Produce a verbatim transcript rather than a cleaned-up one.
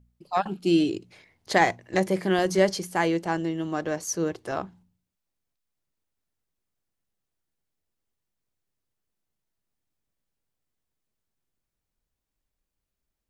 conti, cioè, la tecnologia ci sta aiutando in un modo assurdo.